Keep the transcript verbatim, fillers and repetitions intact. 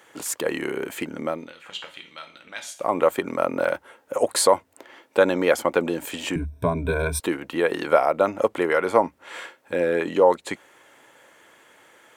Jag älskar ju filmen, första filmen mest, andra filmen eh, också. Den är mer som att den blir en fördjupande studie i världen, upplever jag det som. Eh, jag tycker